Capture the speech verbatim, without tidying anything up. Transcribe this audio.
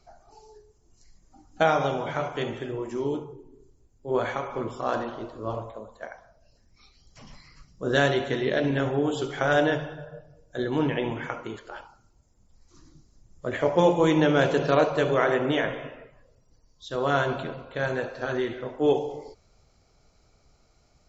أعظم حق في الوجود هو حق الخالق تبارك وتعالى، وذلك لأنه سبحانه المنعم حقيقة، والحقوق إنما تترتب على النعم، سواء كانت هذه الحقوق